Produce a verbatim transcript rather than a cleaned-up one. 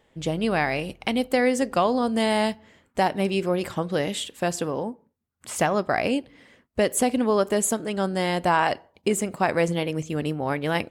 January. And if there is a goal on there that maybe you've already accomplished, first of all, celebrate. But second of all, if there's something on there that isn't quite resonating with you anymore and you're like,